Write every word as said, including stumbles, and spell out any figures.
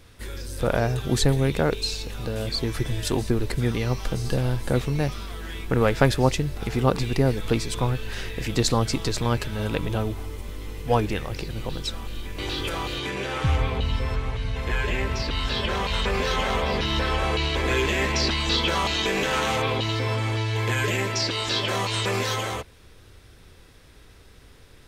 But uh, we'll see where it goes, and uh, see if we can sort of build a community up and uh, go from there. But anyway, thanks for watching. If you liked this video, then please subscribe. If you disliked it, dislike, and uh, let me know why you didn't like it in the comments.